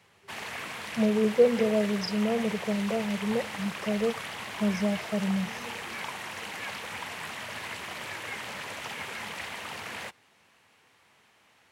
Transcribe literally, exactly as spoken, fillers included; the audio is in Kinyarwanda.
Mu bigo nderabuzima mu Rwanda harimo ibitaro na za farumasi.